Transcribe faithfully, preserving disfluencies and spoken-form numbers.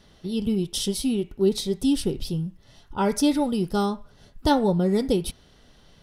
益率持续维持低水平，而接种率高，但我们仍得